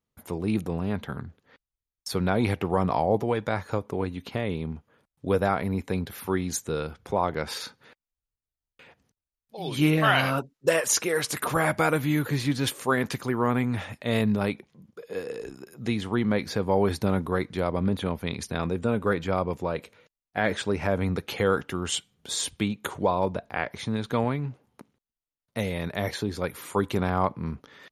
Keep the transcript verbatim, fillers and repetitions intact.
to leave the lantern. So now you have to run all the way back up the way you came without anything to freeze the Plagas. Holy yeah, crap. That scares the crap out of you because you're just frantically running. And like uh, these remakes have always done a great job. I mentioned on Phoenix Down, they've done a great job of like actually having the characters speak while the action is going, and actually is like freaking out and